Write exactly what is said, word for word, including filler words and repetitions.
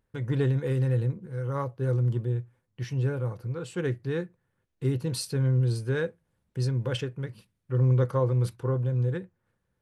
gülelim, eğlenelim, e, rahatlayalım gibi düşünceler altında sürekli eğitim sistemimizde bizim baş etmek durumunda kaldığımız problemleri